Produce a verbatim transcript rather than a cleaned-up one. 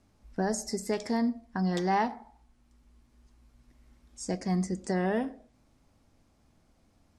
First to second on your left, second to third,